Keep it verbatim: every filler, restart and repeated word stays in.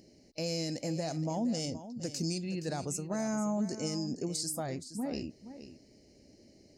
And in that moment, the community that I was around, and it was just like, wait,